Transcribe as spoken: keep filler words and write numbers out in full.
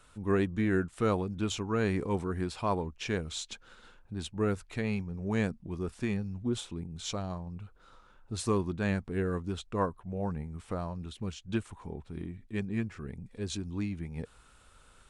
Gray beard fell in disarray over his hollow chest, and his breath came and went with a thin, whistling sound, as though the damp air of this dark morning found as much difficulty in entering as in leaving it.